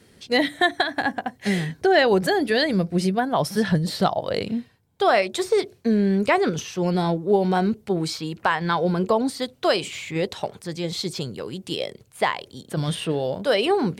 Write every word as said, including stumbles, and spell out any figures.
嗯，对，我真的觉得你们补习班老师很少哎、欸。对，就是嗯，该怎么说呢？我们补习班呢、啊，我们公司对血统这件事情有一点在意。怎么说？对，因为我们